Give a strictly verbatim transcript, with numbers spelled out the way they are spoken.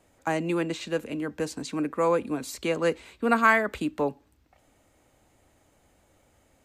a new initiative in your business. You want to grow it. You want to scale it. You want to hire people.